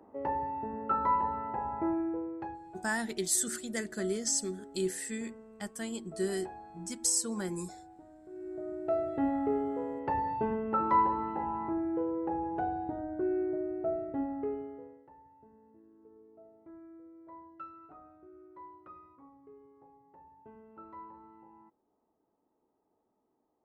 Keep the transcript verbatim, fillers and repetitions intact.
Son père, il souffrit d'alcoolisme et fut atteint de dipsomanie.